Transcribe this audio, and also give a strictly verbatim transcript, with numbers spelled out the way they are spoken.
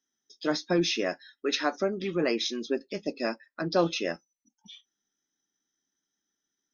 Thesprotia, which had friendly relations with Ithaca and Dulichia.